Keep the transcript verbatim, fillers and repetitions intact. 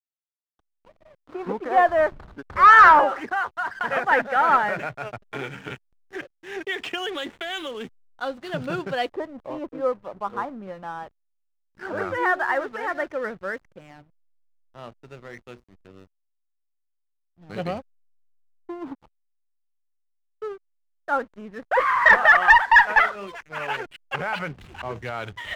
Keep it okay? together. Ow! Oh my god. You're killing my family. I was gonna move, but I couldn't see if you were b behind me or not. I wish they had. I wish they had like a reverse cam. Oh, so they're very close to each other. Maybe. Uh-huh. Oh Jesus! Uh-oh. What happened? Oh God.